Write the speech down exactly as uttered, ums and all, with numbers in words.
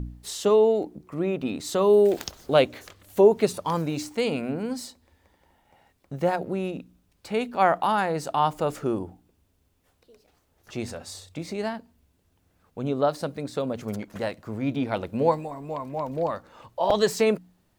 so greedy, so like focused on these things that we take our eyes off of who? Jesus. Jesus. Do you see that? When you love something so much, when you that greedy heart, like more, more, more, more, more, all the same,